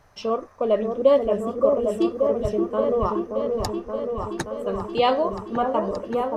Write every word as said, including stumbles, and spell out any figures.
York con la pintura de Francisco Ricci representando a Santiago Matamoros.